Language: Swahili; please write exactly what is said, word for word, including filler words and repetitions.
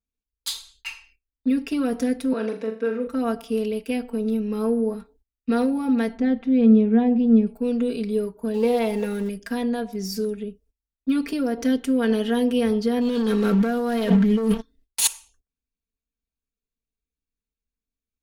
Nyuki watatu wanapeperuka wakielekea kwenye maua. Maua matatu yenye rangi nyekundu iliyokolea yanaonekana vizuri. Nyuki watatu wana rangi ya njano na mabawa ya bluu.